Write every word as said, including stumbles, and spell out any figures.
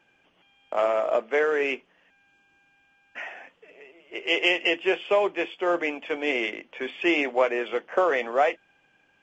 uh, a very, it, it, it's just so disturbing to me to see what is occurring right